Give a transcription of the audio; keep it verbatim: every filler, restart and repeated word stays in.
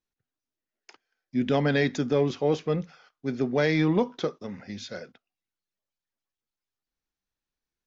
You dominated those horsemen with the way you looked at them, he said.